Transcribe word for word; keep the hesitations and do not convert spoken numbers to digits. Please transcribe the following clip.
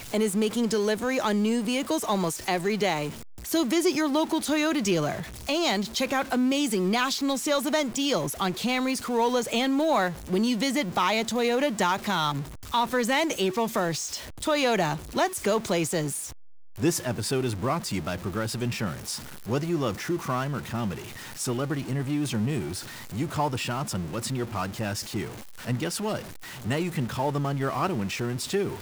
and is making delivery on new vehicles almost every day. So visit your local Toyota dealer and check out amazing national sales event deals on Camrys, Corollas, and more when you visit buy a toyota dot com. Offers end April first. Toyota, let's go places. This episode is brought to you by Progressive Insurance. Whether you love true crime or comedy, celebrity interviews or news, you call the shots on what's in your podcast queue. And guess what? Now you can call them on your auto insurance too.